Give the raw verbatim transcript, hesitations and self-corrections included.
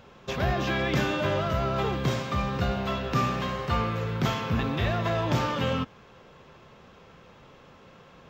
Treasure your love. I never wanna.